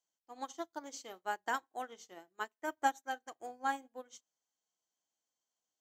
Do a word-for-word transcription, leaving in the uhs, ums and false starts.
tomosha qilishi va dam olishi, maktab darslarida onlayn bo'lishi